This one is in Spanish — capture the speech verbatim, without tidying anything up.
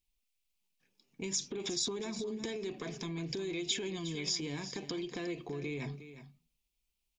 Es profesora adjunta del Departamento de Derecho de la Universidad Católica de Corea.